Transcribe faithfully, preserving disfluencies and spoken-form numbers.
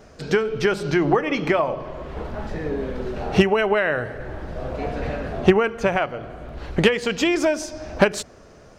Do, just do. Where did he go? To, he went where? He went to heaven. Okay, so Jesus had